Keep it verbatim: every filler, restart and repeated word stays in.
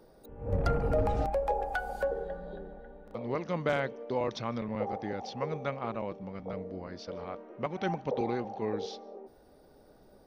Welcome back to our channel mga katigats. Magandang araw at magandang buhay sa lahat. Bago tayo magpatuloy, of course,